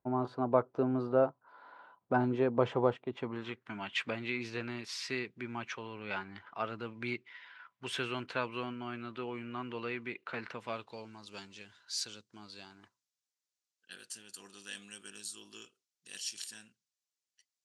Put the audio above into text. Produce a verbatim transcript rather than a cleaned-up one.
Performansına baktığımızda bence başa baş geçebilecek bir maç. Bence izlenesi bir maç olur yani. Arada bir bu sezon Trabzon'un oynadığı oyundan dolayı bir kalite farkı olmaz bence. Sırıtmaz yani. Evet evet orada da Emre Belezoğlu gerçekten